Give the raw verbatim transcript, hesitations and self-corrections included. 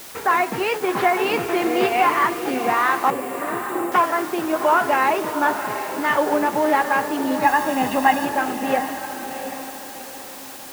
Starkid, si Charis, si Mika at si Rack. Papansin nyo po guys, mas nauuna po yata si Mika kasi medyo maliit ang beer.